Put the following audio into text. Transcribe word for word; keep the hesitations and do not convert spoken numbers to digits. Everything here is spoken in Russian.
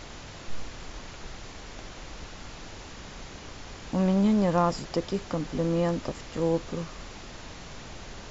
у меня ни разу таких комплиментов теплых